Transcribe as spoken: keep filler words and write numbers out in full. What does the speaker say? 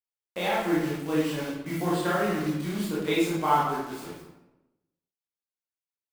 average inflation before starting to reduce the pace of bond purchases.